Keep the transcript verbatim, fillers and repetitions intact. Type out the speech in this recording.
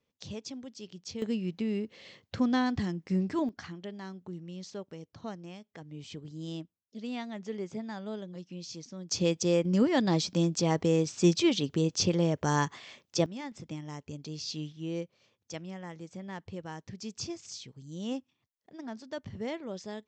개침부지기 체거유두 투난탄 균균 강전난 구민 속에 토네 감유슈인 리양은 질리세나 로런의 윤시송 체제 뉴욕나시된 자베 시주릭베 칠레바 자미안스된 라덴지 시유 자미안라 리세나 페바 투지 체스슈인能够做到配备罗萨